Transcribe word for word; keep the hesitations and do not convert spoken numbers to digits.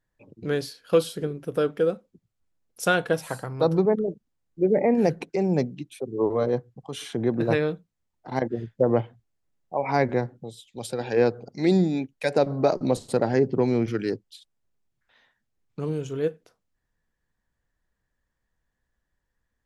ماشي، خش انت طيب كده، بس انا كاسحك عامة. طب بما انك بما انك انك جيت في الرواية، نخش اجيب لك ايوه. حاجة شبه، او حاجة مس- مسرحيات. مين كتب بقى مسرحية روميو وجولييت؟ روميو وجوليت.